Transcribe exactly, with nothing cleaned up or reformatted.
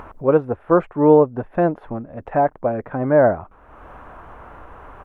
What is the first rule of defense when attacked by a chimera?